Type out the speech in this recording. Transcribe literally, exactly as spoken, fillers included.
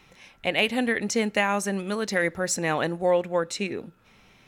and eight hundred ten thousand military personnel in World War Two.